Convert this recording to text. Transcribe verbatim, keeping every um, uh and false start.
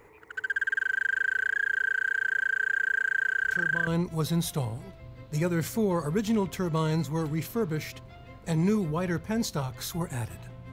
Turbine was installed. The other four original turbines were refurbished, and new wider penstocks were added.